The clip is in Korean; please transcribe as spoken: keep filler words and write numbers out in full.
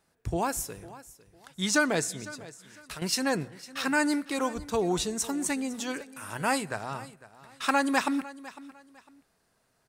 보았어요. 이 절 말씀이죠. 당신은 하나님께로부터 오신 선생인 줄 아나이다. 하나님의 함,